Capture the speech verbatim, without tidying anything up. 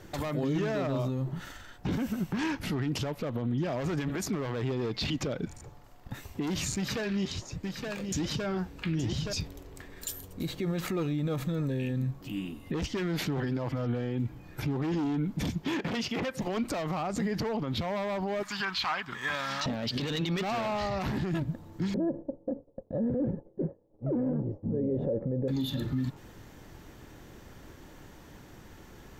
Aber mir. Oder so. Florin glaubt aber mir. Außerdem wissen wir doch, wer hier der Cheater ist. Ich sicher nicht. Sicher nicht. Sicher nicht. Sicher. Ich gehe mit Florin auf eine Lane. Ich gehe mit Florin auf eine Lane. Florin. Ich gehe jetzt runter. Hase geht hoch. Dann schauen wir mal, wo er sich entscheidet. Ja, Tja, ich gehe dann in die Mitte. Dann gehe ich halt mit. Ich halt mit.